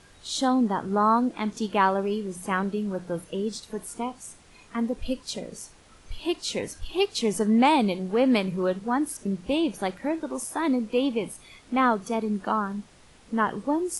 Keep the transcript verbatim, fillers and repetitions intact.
shone that long, empty gallery resounding with those aged footsteps, and the pictures, pictures, pictures of men and women who had once been babes like her little son and David's, now dead and gone. Not one